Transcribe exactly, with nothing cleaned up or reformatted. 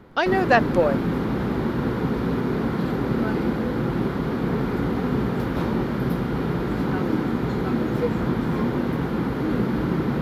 I know that boy.